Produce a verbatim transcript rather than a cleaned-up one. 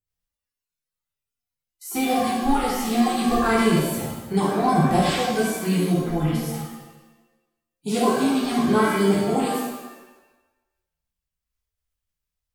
Северный полюс ему не покорился, но он дошел до своего полюса. Его именем названы улицы